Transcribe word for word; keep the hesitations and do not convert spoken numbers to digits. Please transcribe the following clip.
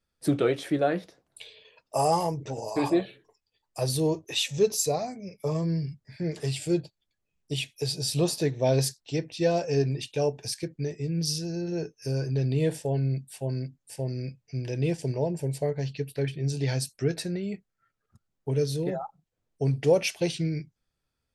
Zu deutsch vielleicht? Ah, boah. Britisch? Also, ich würde sagen, ähm, hm, ich würde, ich, es ist lustig, weil es gibt ja in, ich glaube, es gibt eine Insel äh, in der Nähe von, von, von, in der Nähe vom Norden von Frankreich gibt es, glaube ich, eine Insel, die heißt Brittany oder so. Ja. Und dort sprechen